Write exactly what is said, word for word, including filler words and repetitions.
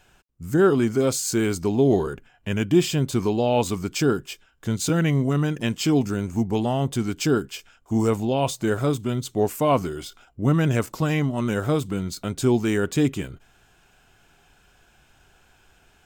Verily thus says the Lord, in addition to the laws of the church, concerning women and children who belong to the church, who have lost their husbands or fathers, women have claim on their husbands until they are taken.